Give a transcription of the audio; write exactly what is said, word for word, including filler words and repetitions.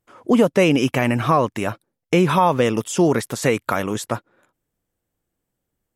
Ujo teini-ikäinen haltija ei haaveillut suurista seikkailuista,